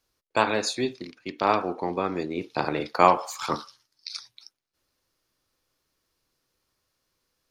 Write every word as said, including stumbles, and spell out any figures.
Par la suite, il prit part aux combats menés par les corps francs.